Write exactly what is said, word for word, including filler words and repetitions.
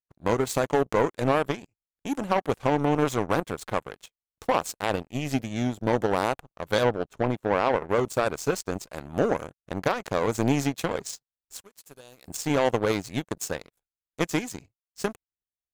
motorcycle, boat, and R V. Even help with homeowners or renters coverage. Plus, add an easy-to-use mobile app, available twenty-four hour roadside assistance, and more, and Geico is an easy choice. Switch today and see all the ways you could save. It's easy. Simple.